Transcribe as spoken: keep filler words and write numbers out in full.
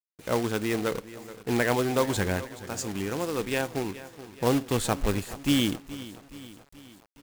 άκουσα τι είναι να κάνω ότι δεν το άκουσα κάτι. Τα συμπληρώματα τα οποία έχουν όντως αποδειχτεί